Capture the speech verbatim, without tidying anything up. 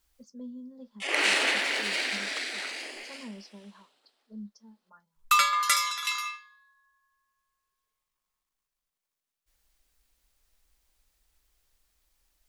Its mainly has summer is very hot, winter mild.